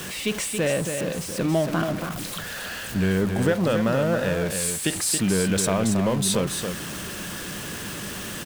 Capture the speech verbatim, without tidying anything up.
fixe euh, ce, ce montant-là? Le gouvernement euh, fixe le, le salaire minimum seul.